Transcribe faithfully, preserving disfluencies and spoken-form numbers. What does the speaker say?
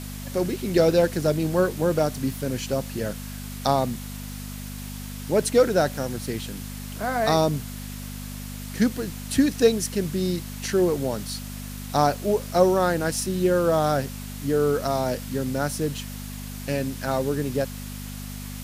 But we can go there because, I mean, we're, we're about to be finished up here. Um, let's go to that conversation. All right. Um, Cooper, two things can be true at once. Uh, Orion, I see your uh, your uh, your message, and uh, we're gonna get